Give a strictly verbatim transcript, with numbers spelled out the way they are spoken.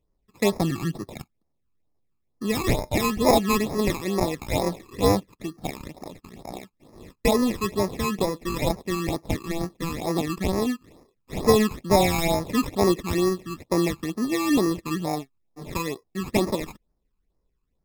Coconut and pecan. Yeah, I'm glad you didn't let me know because last pecan I called myself. I used to feel so guilty after my partner for a long time. Since the, since twenty twenty, he's been missing from him and he's been here. So it's been clear.